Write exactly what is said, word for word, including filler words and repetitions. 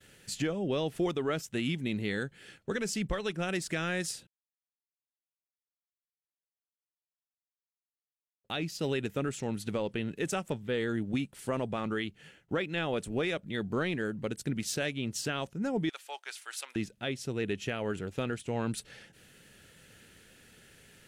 Joe, well, for the rest of the evening here, we're going to see partly cloudy skies, isolated thunderstorms developing. It's off a very weak frontal boundary. Right now, it's way up near Brainerd, but it's going to be sagging south, and that will be the focus for some of these isolated showers or thunderstorms.